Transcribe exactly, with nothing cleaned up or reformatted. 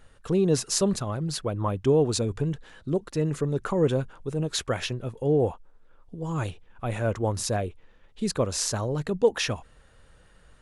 Cleaners sometimes, when my door was opened, looked in from the corridor with an expression of awe. "Why," I heard one say, "he's got a cell like a bookshop."